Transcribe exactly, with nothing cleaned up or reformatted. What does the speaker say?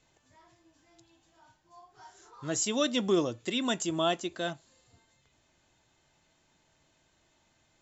на сегодня было три математика